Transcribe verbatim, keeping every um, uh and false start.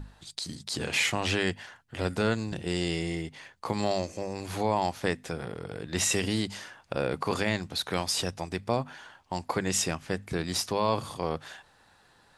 qui, qui a changé la donne et comment on voit en fait euh, les séries euh, coréennes parce qu'on s'y attendait pas. On connaissait en fait l'histoire. euh,